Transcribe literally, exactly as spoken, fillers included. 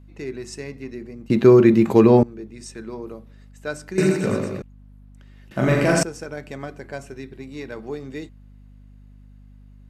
Vedete le sedie dei venditori di colombe, disse loro, sta scritto, la mia casa sarà chiamata casa di preghiera, voi invece